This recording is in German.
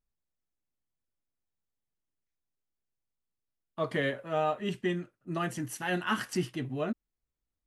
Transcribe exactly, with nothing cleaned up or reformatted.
Okay, äh, ich bin neunzehnhundertzweiundachtzig geboren.